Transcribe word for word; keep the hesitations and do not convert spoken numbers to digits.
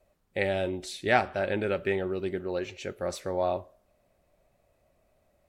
And yeah, that ended up being a really good relationship for us for a while.